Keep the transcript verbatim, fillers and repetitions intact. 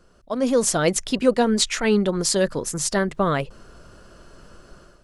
On the hillsides, keep your guns trained on the circles and stand by.